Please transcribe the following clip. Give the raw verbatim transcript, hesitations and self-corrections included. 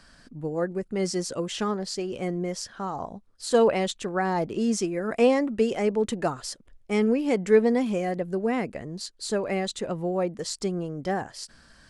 board with Missus O'Shaughnessy and Miss Hall, so as to ride easier and be able to gossip, and we had driven ahead of the wagons so as to avoid the stinging dust.